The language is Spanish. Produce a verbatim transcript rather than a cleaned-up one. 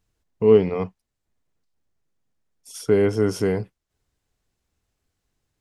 Uy, no. Sí, sí, sí.